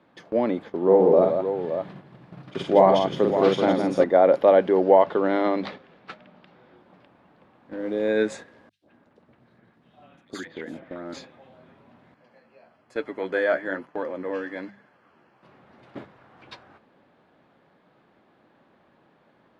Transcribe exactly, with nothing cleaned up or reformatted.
twenty Corolla. Just washed it for the first time since I got it. Thought I'd do a walk around. There it is. Pretty in the front. Typical day out here in Portland, Oregon.